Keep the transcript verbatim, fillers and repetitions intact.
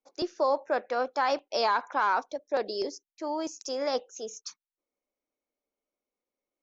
Of the four prototype aircraft produced, two still exist.